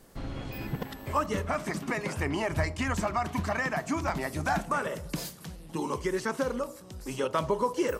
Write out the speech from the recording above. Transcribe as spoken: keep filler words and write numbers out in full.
Oye, haces pelis de mierda y quiero salvar tu carrera. Ayúdame a ayudar. Vale. Tú no quieres hacerlo y yo tampoco quiero.